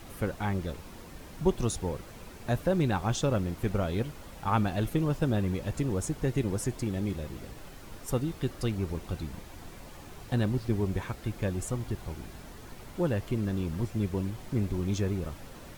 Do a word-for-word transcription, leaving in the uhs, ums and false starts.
فرانجل. بطرسبورغ الثامن عشر من فبراير عام ألف وثمانمائة وستة وستين ميلاديا. صديقي الطيب القديم، أنا مذنب بحقك لصمت الطويل، ولكنني مذنب من دون جريرة.